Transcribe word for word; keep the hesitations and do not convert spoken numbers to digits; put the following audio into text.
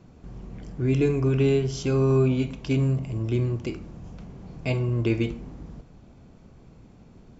William Goode Seow Yit Kin and Lim Tik En David